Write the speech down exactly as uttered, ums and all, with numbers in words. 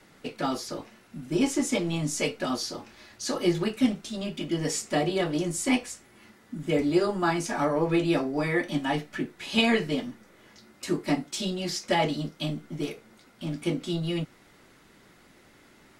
Also, this is an insect also. So as we continue to do the study of insects, their little minds are already aware, and I've prepared them to continue studying and, and continuing.